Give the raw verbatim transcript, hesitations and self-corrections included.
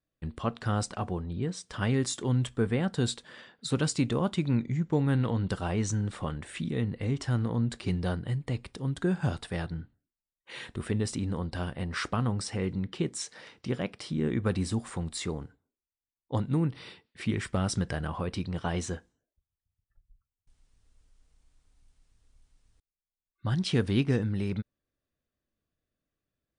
den Podcast abonnierst, teilst und bewertest, sodass die dortigen Übungen und Reisen von vielen Eltern und Kindern entdeckt und gehört werden. Du findest ihn unter Entspannungshelden Kids direkt hier über die Suchfunktion. Und nun viel Spaß mit deiner heutigen Reise. Manche Wege im Leben